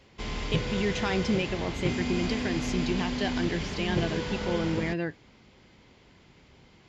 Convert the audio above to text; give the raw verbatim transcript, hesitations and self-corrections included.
if you're trying to make the world safe for human difference, you do have to understand other people and where they're